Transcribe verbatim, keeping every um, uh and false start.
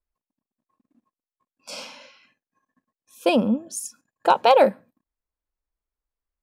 Things got better.